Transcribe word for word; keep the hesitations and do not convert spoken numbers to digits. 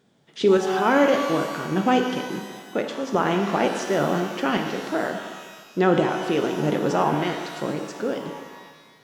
She was hard at work on the white kitten, which was lying quite still and trying to purr, no doubt feeling that it was all meant for its good.